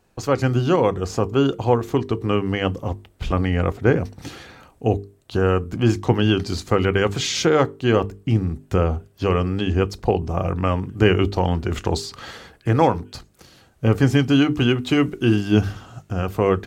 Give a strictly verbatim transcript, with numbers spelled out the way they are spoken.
Så verkligen det gör det, så att vi har fullt upp nu med att planera för det. Och eh, vi kommer givetvis följa det. Jag försöker ju att inte göra en nyhetspodd här, men det uttalandet är förstås enormt. Det finns en intervju på YouTube i, eh, för